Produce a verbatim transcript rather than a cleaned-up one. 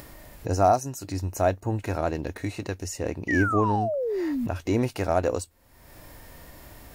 Wir saßen zu diesem Zeitpunkt gerade in der Küche der bisherigen Ehewohnung, nachdem ich gerade aus